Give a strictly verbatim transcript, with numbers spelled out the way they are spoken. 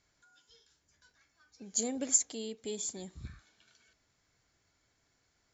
дембельские песни